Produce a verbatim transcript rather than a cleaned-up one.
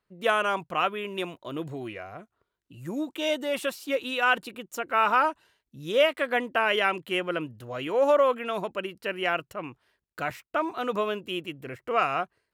वैद्यानां प्रावीण्यम् अनुभूय यू के देशस्य ई आर् चिकित्सकाः एकघण्टायां केवलं द्वयोः रोगिणोः परिचर्यार्थं कष्टम् अनुभवन्ति इति दृष्ट्वा